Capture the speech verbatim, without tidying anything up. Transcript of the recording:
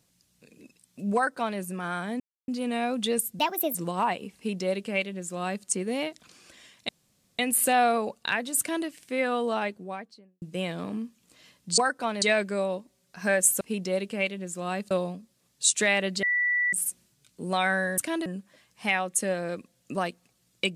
work on his mind, you know, just that was his life. He dedicated his life to that. And so I just kind of feel like watching them work on his juggle, hustle. He dedicated his life to strategize, learn kind of how to like